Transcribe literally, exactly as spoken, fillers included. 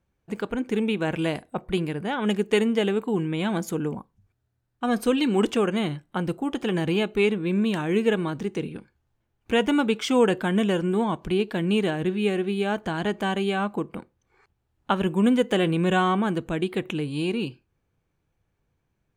அதுக்கப்புறம் திரும்பி வரல அப்படிங்கிறத அவனுக்கு தெரிஞ்ச அளவுக்கு உண்மையாக அவன் சொல்லுவான். அவன் சொல்லி முடிச்ச உடனே அந்த கூட்டத்தில் நிறைய பேர் விம்மி அழுகிற மாதிரி தெரியும். பிரதம பிக்ஷுவோட கண்ணிலிருந்தும் அப்படியே கண்ணீர் அருவி அருவியா தார தாரையா கொட்டும். அவர் குனிஞ்ச தலை நிமிராமல் அந்த படிக்கட்டில் ஏறி